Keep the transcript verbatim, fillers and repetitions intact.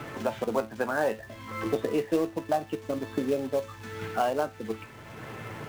las propuestas de madera. Entonces ese es otro plan que estamos siguiendo adelante, porque